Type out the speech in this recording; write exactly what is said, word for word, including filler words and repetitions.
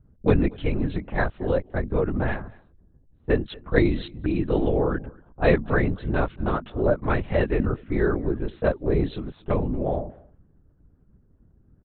When the king is a Catholic, I go to Mass. Since, praise be the Lord, I have brains enough not to let my head interfere with the set ways of a stone wall.